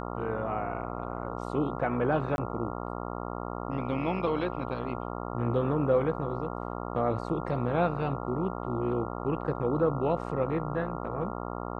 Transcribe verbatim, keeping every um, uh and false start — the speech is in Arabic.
آه، السوق كان ملغم كروت. من ضمنهم دولتنا تقريبا. من ضمنهم دولتنا بالظبط. فالسوق كان ملغم كروت، والكروت كانت موجوده بوفره جدا. تمام.